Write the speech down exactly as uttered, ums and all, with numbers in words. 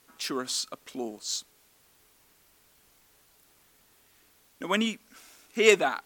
rapturous applause. Now, when you hear that,